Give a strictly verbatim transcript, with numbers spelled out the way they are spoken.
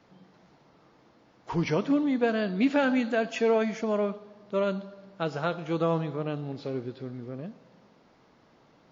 کجاتون میبرن؟ میفهمید در چه راهی شما رو دارن از حق جدا میکنن، منصرفتون میکنن؟